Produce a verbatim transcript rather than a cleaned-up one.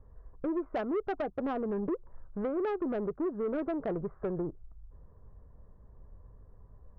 ఇది సమీప పట్టణాల నుండి వేలాది మందికి వినోదం కలిగిస్తుంది.